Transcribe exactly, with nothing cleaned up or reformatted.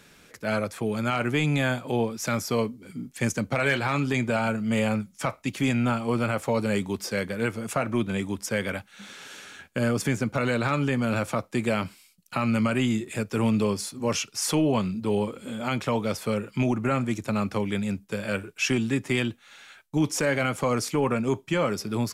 Det är att få en arvinge, och sen så finns det en parallellhandling där med en fattig kvinna, och den här fadern är ju godsägare, eller farbrodern är ju godsägare. Och så finns det en parallellhandling med den här fattiga Anne-Marie, heter hon då, vars son då anklagas för mordbrand, vilket han antagligen inte är skyldig till. Godsägaren föreslår en uppgörelse där hon